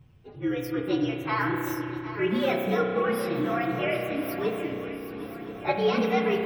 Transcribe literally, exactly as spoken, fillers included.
Influence within your talents, for ye have no portion nor inheritance with you. At the end of every